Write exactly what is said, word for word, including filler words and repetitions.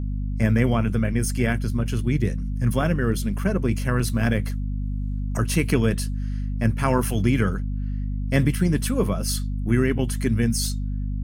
and they wanted the Magnitsky Act as much as we did. And Vladimir was an incredibly charismatic, articulate, and powerful leader. And between the two of us, we were able to convince